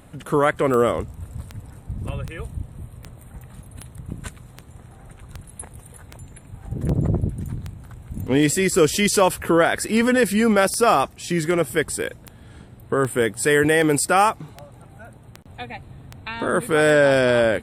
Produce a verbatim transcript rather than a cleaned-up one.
correct on her own. Follow the heel. And you see, so she self-corrects. Even if you mess up, she's going to fix it. Perfect. Say her name and stop. Okay. Um, Perfect.